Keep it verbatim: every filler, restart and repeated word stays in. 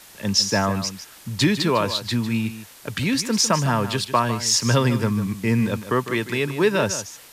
and sounds do to us? Do we abuse them somehow just by smelling them inappropriately and with us?